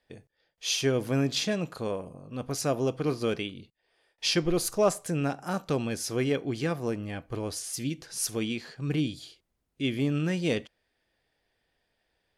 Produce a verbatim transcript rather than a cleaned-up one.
що Винниченко написав Лепрозорій, щоб розкласти на атоми своє уявлення про світ своїх мрій. І він не є